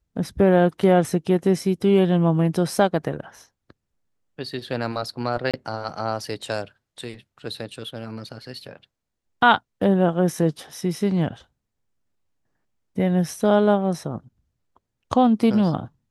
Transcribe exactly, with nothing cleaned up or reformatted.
Esperar, quedarse quietecito y en el momento sácatelas. Pues sí, suena más como a, re- a, a acechar. Sí, resecho suena más a acechar. Ah, en la receta, sí, señor. Tienes toda la razón. Entonces, Continúa.